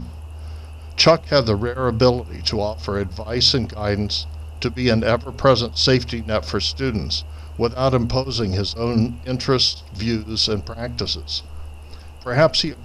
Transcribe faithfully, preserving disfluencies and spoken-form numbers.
Chuck had the rare ability to offer advice and guidance, to be an ever-present safety net for students without imposing his own interests, views, and practices. Perhaps he